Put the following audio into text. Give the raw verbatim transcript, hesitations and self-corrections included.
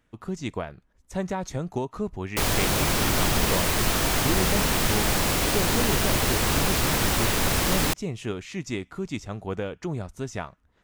科技馆参加全国科普日北京市场活动。刘文山指出，这深入贯彻实施关于建设世界科技强国的重要思想，